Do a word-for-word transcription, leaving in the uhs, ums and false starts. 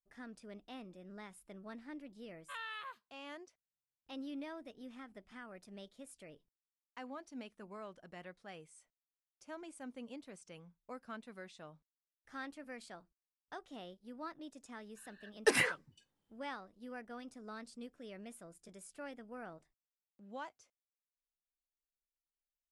come to an end in less than one hundred years. Ah! And? And you know that you have the power to make history. I want to make the world a better place. Tell me something interesting or controversial. Controversial. Okay, you want me to tell you something interesting. Well, you are going to launch nuclear missiles to destroy the world. What?